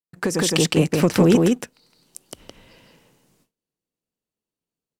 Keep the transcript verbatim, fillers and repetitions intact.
közös képét, fotóit.